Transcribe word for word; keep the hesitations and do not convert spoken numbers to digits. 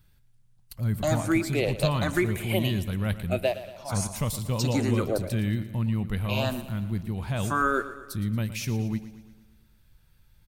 over every quite a considerable bit, time, every three or four years, they reckon. Of that so the trust has got a lot of work to do on your behalf and, and with your help to make sure we